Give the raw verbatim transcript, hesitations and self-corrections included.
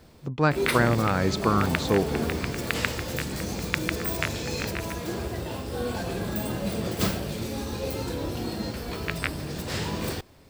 The black-brown eyes burned soberly.